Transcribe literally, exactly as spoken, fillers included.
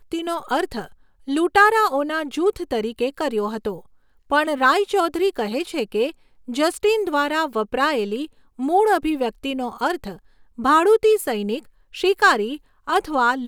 તેનો અર્થ લૂંટારાઓના જૂથ તરીકે કર્યો હતો, પણ રાયચૌધરી કહે છે કે જસ્ટિન દ્વારા વપરાયેલી મૂળ અભિવ્યક્તિનો અર્થ ભાડૂતી સૈનિક, શિકારી અથવા